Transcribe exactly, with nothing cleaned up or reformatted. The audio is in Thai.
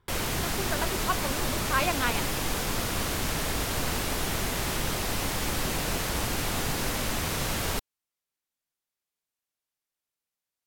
คุณจะรับผิดชอบกับลูกค้ายังไงอ่ะ